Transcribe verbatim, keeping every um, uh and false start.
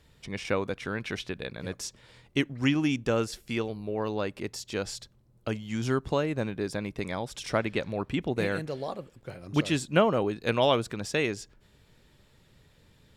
a show that you're interested in. And yep. it's it really does feel more like it's just a user play than it is anything else to try to get more people there. And, and a lot of... Okay, I'm which sorry. is... No, no. And all I was going to say is